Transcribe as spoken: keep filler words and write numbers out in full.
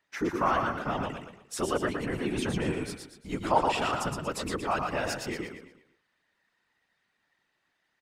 True crime or comedy, celebrity interviews or news. You call the shots on what's in your podcast queue.